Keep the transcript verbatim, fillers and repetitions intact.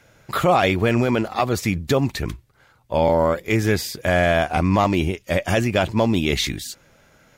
cry when women obviously dumped him? Or is it uh, a mommy, uh, has he got mummy issues?